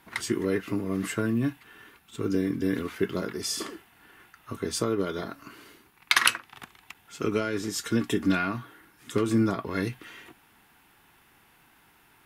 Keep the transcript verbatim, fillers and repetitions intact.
opposite way from what I'm showing you, so then, then it'll fit like this. Okay, sorry about that. So guys, it's connected now. It goes in that way.